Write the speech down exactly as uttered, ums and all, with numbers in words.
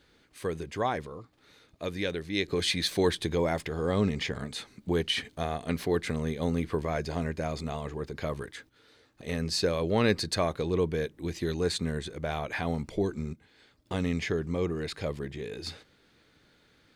for the driver of the other vehicle, she's forced to go after her own insurance, which uh, unfortunately only provides one hundred thousand dollars worth of coverage. And so I wanted to talk a little bit with your listeners about how important uninsured motorist coverage is.